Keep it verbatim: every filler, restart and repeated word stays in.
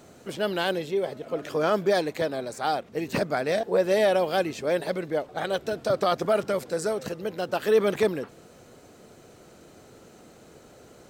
مش نمنع نجي واحد يقول لك خويا نبيع لك انا الاسعار اللي تحب عليها وهذا راه غالي شويه نحب نبيعه. احنا تعتبر تو في تزاود خدمتنا تقريبا كملت.